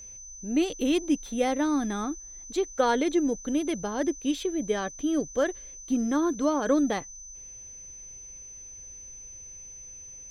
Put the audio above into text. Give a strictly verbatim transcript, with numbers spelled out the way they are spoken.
में एह् दिक्खियै र्हान आं जे कालज मुक्कने दे बाद किश विद्यार्थियें उप्पर किन्ना दुहार होंदा ऐ।